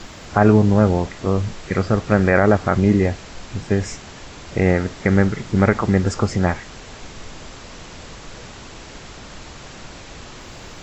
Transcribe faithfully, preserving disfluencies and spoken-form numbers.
algo nuevo, quiero, quiero sorprender a la familia. Entonces, eh, ¿qué, me, ¿qué me recomiendas cocinar?